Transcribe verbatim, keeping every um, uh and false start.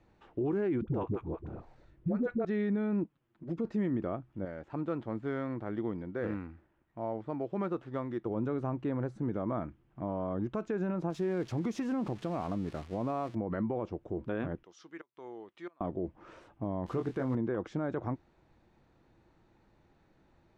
올해 유타 어떨 것 같아요? 현재까지는 무표팀입니다. 네, 삼 전 전승 달리고 있는데 음. 어, 우선 뭐 홈에서 두 경기 또 원정에서 한 게임을 했습니다만 어, 유타 재즈는 사실 정규 시즌은 걱정을 안 합니다. 워낙 뭐 멤버가 좋고 네. 네, 또 수비력도 뛰어나고 어, 그렇기 때문인데 역시나 이제 관